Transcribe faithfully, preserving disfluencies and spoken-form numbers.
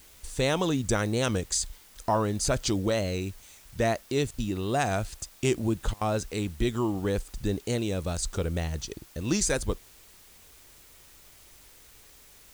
family dynamics are in such a way that if he left, it would cause a bigger rift than any of us could imagine. At least that's what